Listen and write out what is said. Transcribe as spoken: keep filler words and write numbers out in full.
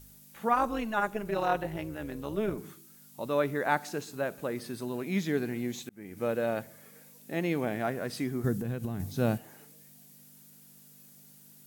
Probably not going to be allowed to hang them in the Louvre. Although I hear access to that place is a little easier than it used to be. But uh, anyway, I, I see who heard the headlines. Uh,